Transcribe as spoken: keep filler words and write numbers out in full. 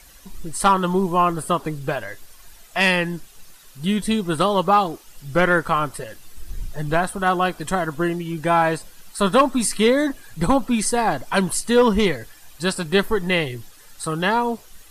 It's time to move on to something better. And YouTube is all about better content. And that's what I like to try to bring to you guys. So don't be scared. Don't be sad. I'm still here. Just a different name. So now,